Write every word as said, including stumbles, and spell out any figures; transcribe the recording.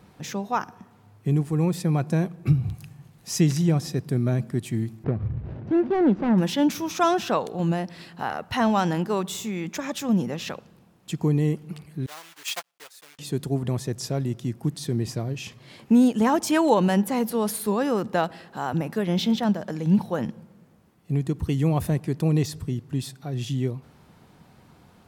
说话。Et nous voulons ce matin saisir cette main que tu tends. 今天你向我们伸出双手，我们呃盼望能够去抓住你的手。Tu connais l'âme de chaque personne qui se trouve dans cette salle et qui écoute ce message. 你了解我们在座所有的呃每个人身上的灵魂。Et nous te prions afin que ton esprit puisse agir